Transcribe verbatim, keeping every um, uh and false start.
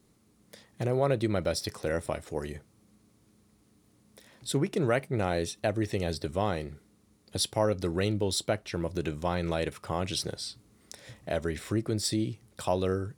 And I want to do my best to clarify for you. So we can recognize everything as divine, as part of the rainbow spectrum of the divine light of consciousness. Every frequency, color,